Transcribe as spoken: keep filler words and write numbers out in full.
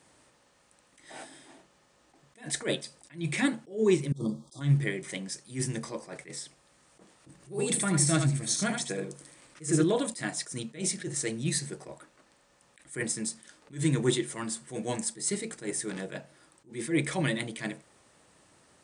That's great, and you can always implement time period things using the clock like this. What you'd find starting from scratch, though, is that a lot of tasks need basically the same use of the clock. For instance, moving a widget from one specific place to another would be very common in any kind of